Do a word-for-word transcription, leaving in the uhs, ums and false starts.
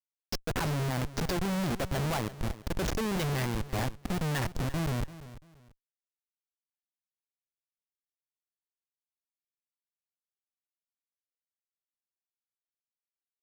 จะทำยังไงฉันจะวิ่งหนีแบบนั้นไหวฉันจะสู้ยังไงนะมันหนักนะ